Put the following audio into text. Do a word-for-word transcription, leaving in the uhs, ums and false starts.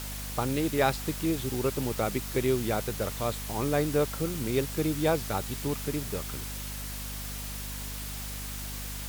پننہِ ریاستہٕ کہِ ضروٗرتہٕ مُطٲبِق کٔرِو یا تہِ درخواست آن لائن دٲخل، میل کٔرِو یا ذٲتی طور کٔرِو دٲخل۔